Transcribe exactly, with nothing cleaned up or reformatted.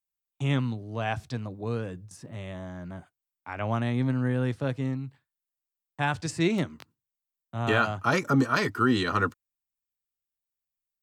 him left in the woods, and I don't want to even really fucking have to see him. Uh, yeah, I, I mean, I agree one hundred percent.